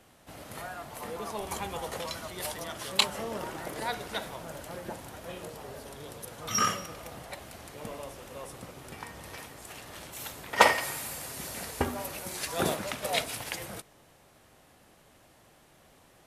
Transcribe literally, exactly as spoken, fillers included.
بصور محل ما ضبط هي السنيات هذا بتلحظ